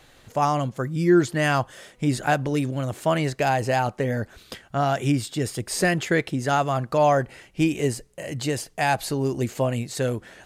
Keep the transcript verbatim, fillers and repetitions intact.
Following him for years now. He's, I believe, one of the funniest guys out there. Uh, he's just eccentric. He's avant-garde. He is just absolutely funny. So